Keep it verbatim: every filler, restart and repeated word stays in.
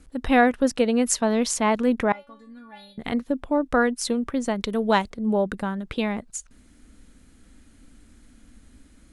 The parrot was getting its feathers sadly draggled in the rain, and the poor bird soon presented a wet and woebegone appearance.